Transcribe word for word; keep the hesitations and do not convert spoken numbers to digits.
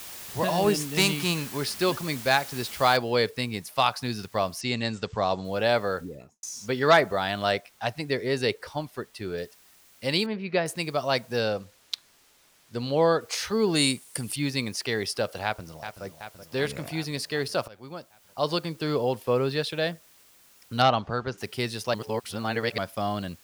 We're always then, thinking then he, we're still coming back to this tribal way of thinking. It's Fox News is the problem, C N N's the problem, whatever. Yes. But you're right, Brian. Like, I think there is a comfort to it. And even if you guys think about like the the more truly confusing and scary stuff that happens in life, like, like there's yeah. confusing and scary stuff. Like we went, I was looking through old photos yesterday, not on purpose. The kids just like in line to rake my phone, and